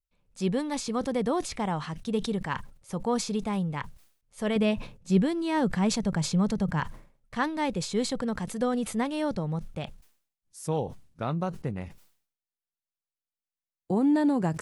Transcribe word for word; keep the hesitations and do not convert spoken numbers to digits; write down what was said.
自分が仕事でどう力を発揮できるか、そこを知りたいんだ。それで自分に合う会社とか仕事とか考えて就職の活動につなげようと思って。そう、頑張ってね。女の学